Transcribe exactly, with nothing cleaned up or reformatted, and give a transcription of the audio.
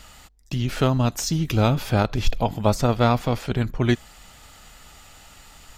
Die Firma Ziegler fertigt auch Wasserwerfer für den Polizeieinsatz.